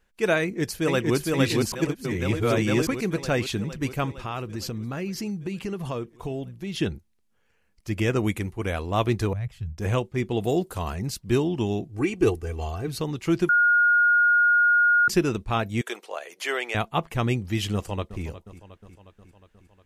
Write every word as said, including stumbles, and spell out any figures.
G'day, it's Phil Edwards. Phil Edwards. A quick invitation to become part of this amazing beacon of hope called Vision. Together we can put our love into action to help people of all kinds build or rebuild their lives on the truth of. Consider the part you can play during our upcoming Vision-a-thon appeal.